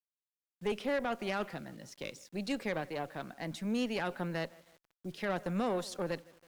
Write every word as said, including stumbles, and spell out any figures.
they care about the outcome in this case. We do care about the outcome. And to me, the outcome that we care about the most, or that